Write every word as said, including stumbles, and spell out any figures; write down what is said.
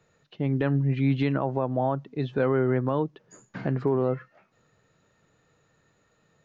Kingdom region of Vermont is very remote and rural.